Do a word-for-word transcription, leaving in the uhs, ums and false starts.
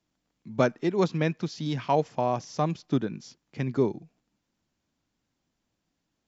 but it was meant to see how far some students can go.